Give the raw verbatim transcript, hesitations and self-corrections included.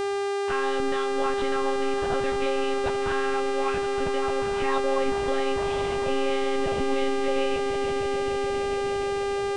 I'm not watching all these other games. I'm watching the Dallas Cowboys play.